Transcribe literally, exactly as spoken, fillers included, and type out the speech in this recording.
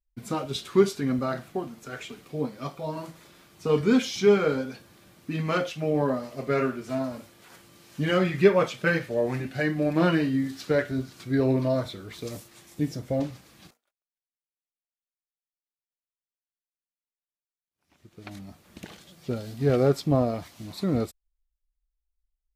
It's not just twisting them back and forth, it's actually pulling up on them. So this should be much more uh, a better design. You know, you get what you pay for. When you pay more money, you expect it to be a little nicer. So, need some foam. Put that on the thing. Yeah, that's my, I'm assuming that's